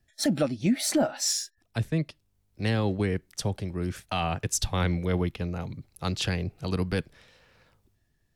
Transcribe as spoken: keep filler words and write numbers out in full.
So bloody useless. I think now we're talking, Ruth, uh, it's time where we can um, unchain a little bit.